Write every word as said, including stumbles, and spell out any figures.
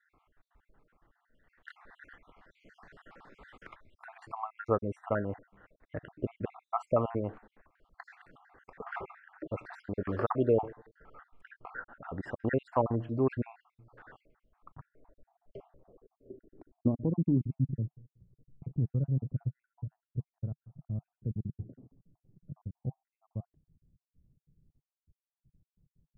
На задней стороне это оставлю rápido, aby som nechal nič dlžný. No a potom tu už vidíte, pekne zoradené krásne, ktorá sa budú